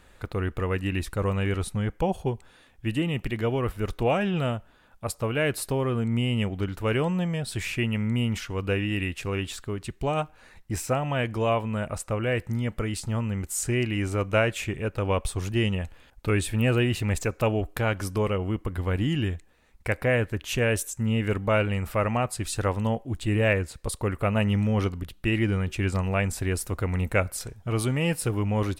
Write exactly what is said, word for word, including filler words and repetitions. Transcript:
которые проводились в коронавирусную эпоху, ведение переговоров виртуально оставляет стороны менее удовлетворенными, с ощущением меньшего доверия и человеческого тепла, и самое главное, оставляет непроясненными цели и задачи этого обсуждения. То есть вне зависимости от того, как здорово вы поговорили, какая-то часть невербальной информации все равно утеряется, поскольку она не может быть передана через онлайн-средства коммуникации. Разумеется, вы можете